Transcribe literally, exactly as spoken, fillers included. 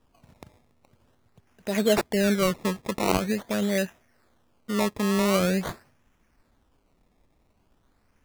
I guess Dan versus the ball. He's down there making noise.